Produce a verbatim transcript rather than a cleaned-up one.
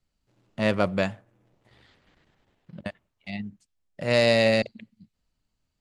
Eh, vabbè. Eh, niente. Eh,